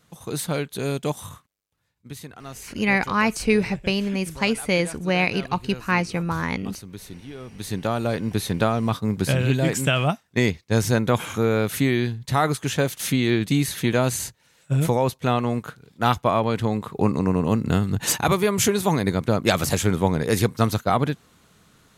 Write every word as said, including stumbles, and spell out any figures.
ist halt äh, doch ein bisschen anders. You know, I too have been in these places where it occupies your mind. Machst du ein bisschen hier, ein bisschen da leiten, ein bisschen da machen, ein bisschen äh, hier leiten. Da, wa? Nee, das ist dann doch äh, viel Tagesgeschäft, viel dies, viel das. Vorausplanung, Nachbearbeitung und, und, und, und, und. Ne? Aber wir haben ein schönes Wochenende gehabt. Ja, was heißt schönes Wochenende? Also ich habe Samstag gearbeitet.